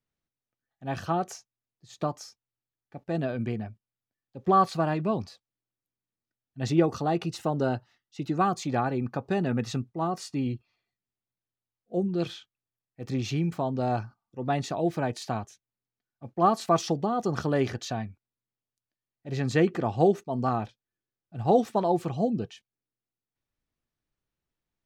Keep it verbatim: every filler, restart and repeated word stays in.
En hij gaat de stad Capernaum binnen, de plaats waar hij woont. En dan zie je ook gelijk iets van de situatie daar in Capernaum. Het is een plaats die onder het regime van de Romeinse overheid staat. Een plaats waar soldaten gelegerd zijn. Er is een zekere hoofdman daar. Een hoofdman over honderd.